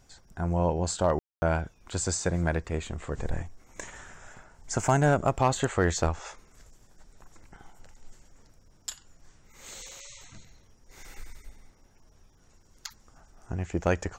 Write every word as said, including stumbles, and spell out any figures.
and we'll, we'll start with uh, just a sitting meditation for today. So find a, a posture for yourself. And if you'd like to